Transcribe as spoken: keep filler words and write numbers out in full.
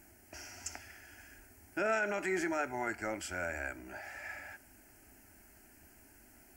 I'm not easy, my boy, can't say I am.